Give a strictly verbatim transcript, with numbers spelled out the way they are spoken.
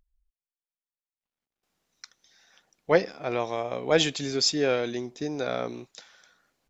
Ouais, alors euh, ouais, j'utilise aussi euh, LinkedIn. euh,